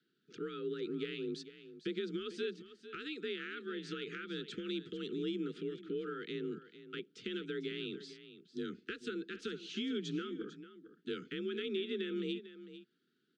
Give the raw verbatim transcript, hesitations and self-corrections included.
throw late in games, because most of the, I think they average like having a twenty point lead in the fourth quarter in like ten of their games. Yeah, that's a that's a huge number. Yeah, and when they needed him, he